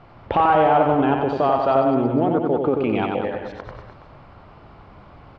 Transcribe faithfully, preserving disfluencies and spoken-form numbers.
pie out of them, applesauce out of them, and wonderful cooking apples.